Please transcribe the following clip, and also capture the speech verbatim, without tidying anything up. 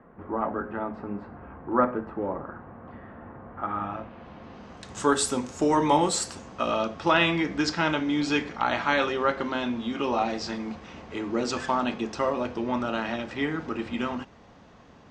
Robert Johnson's repertoire. Uh, first and foremost, uh, playing this kind of music, I highly recommend utilizing a resophonic guitar like the one that I have here, but if you don't